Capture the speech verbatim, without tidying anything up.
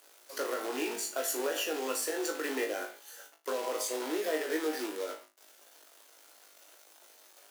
Els tarragonins assoleixen l'ascens a primera, però el barceloní gairebé no juga.